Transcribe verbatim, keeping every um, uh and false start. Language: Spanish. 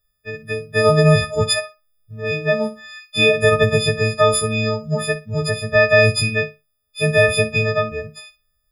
¿De dónde nos escucha? Digamos, y de repente gente de Estados Unidos, mucha, mucha gente de acá de Chile, gente de Argentina también.